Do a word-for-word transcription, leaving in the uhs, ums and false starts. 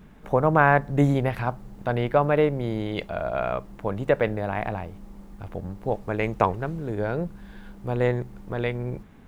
ผลออกมาดีนะครับตอนนี้ก็ไม่ได้มีผลที่จะเป็นเนื้อร้ายอะไรผมพวกมะเร็งต่อมน้ำเหลืองมะเร็งมะเร็ง